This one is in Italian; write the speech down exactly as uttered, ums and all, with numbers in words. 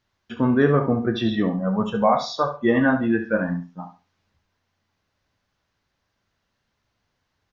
Rispondeva con precisione, a voce bassa, piena di deferenza.